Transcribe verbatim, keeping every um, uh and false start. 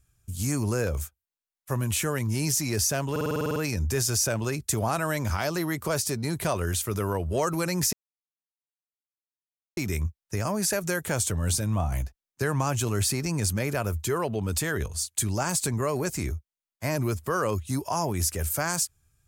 you live. From ensuring easy assembly and disassembly to honoring highly requested new colors for their award-winning seating, they always have their customers in mind. Their modular seating is made out of durable materials to last and grow with you. And with Burrow, you always get fast,